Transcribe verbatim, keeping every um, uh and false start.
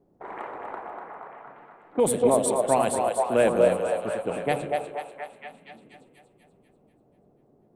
Of course, it's not surprising Labour was going to get it.